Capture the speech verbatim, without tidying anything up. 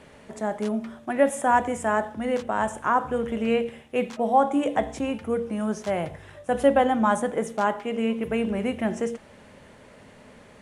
चाहती हूँ, मगर साथ ही साथ मेरे पास आप लोगों के लिए एक बहुत ही अच्छी गुड न्यूज़ है। सबसे पहले माज़रत इस बात के लिए कि भाई मेरी कंसिस्ट